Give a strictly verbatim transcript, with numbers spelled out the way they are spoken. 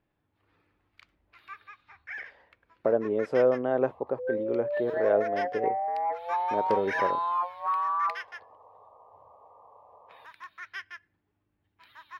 Para mí esa es una de las pocas películas que realmente me aterrorizaron.